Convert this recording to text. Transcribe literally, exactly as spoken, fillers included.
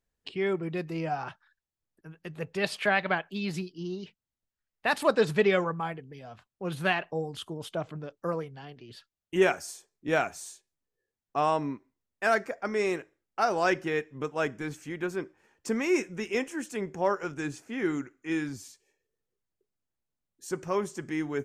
Cube, who did the uh the diss track about Eazy-E. That's what this video reminded me of, was that old school stuff from the early nineties. Yes, yes. Um, and I, I mean, I like it, but like this feud doesn't, to me, the interesting part of this feud is supposed to be with